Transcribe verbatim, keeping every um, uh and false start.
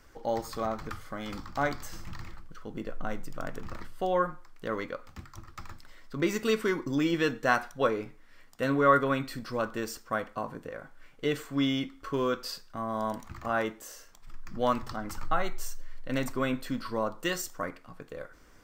Also have the frame height, which will be the height divided by four. There we go. So basically, if we leave it that way, then we are going to draw this sprite over there. If we put um, height one times height, then it's going to draw this sprite over there.